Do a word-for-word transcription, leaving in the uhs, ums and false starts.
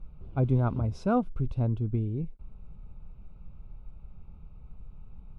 I do not myself pretend to be.